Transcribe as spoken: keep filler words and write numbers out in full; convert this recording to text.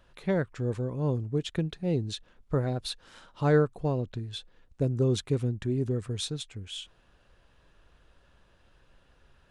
character of her own, which contains, perhaps, higher qualities than those given to either of her sisters.